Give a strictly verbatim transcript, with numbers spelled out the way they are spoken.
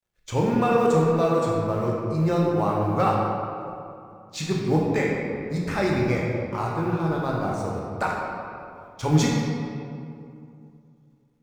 정말로 정말로 정말로 인현왕후가 지금 요때 이 타이밍에 아들 하나만 낳았어도 딱 정식